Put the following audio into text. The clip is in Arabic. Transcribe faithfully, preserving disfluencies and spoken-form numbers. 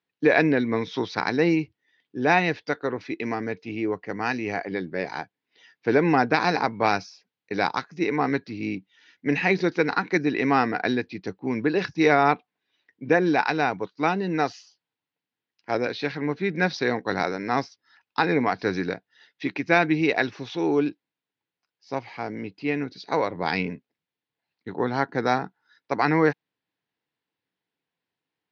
لأن المنصوص عليه لا يفتقر في إمامته وكمالها إلى البيعة، فلما دعا العباس إلى عقد إمامته من حيث تنعقد الإمامة التي تكون بالاختيار دل على بطلان النص. هذا الشيخ المفيد نفسه ينقل هذا النص عن المعتزلة في كتابه الفصول صفحة مئتين وتسعة وأربعين، يقول هكذا. طبعا هو